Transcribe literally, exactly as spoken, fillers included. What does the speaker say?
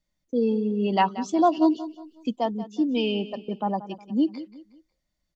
C'est la roue, c'est la vente. Si tu as l'outil, mais tu n'as pas la technique,